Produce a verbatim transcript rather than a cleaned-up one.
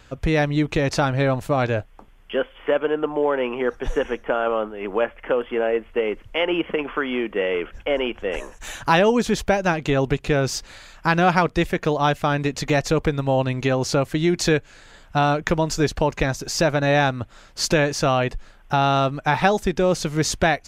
P M U K time here on Friday. Just seven in the morning here Pacific time on the West Coast United States. Anything for you, Dave. Anything. I always respect that, Gil, because I know how difficult I find it to get up in the morning, Gil. So for you to uh, come onto this podcast at seven a.m. stateside, um, a healthy dose of respect